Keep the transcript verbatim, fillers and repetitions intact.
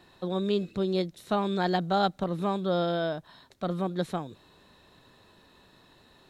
On a mis une poignée de faune là-bas pour vendre, euh, pour vendre le faune.